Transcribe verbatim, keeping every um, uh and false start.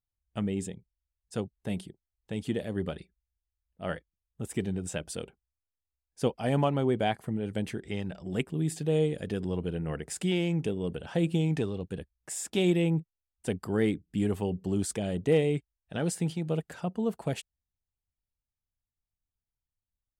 amazing. So thank you. Thank you to everybody. All right, let's get into this episode. So I am on my way back from an adventure in Lake Louise today. I did a little bit of Nordic skiing, did a little bit of hiking, did a little bit of skating. It's a great, beautiful blue sky day. And I was thinking about a couple of questions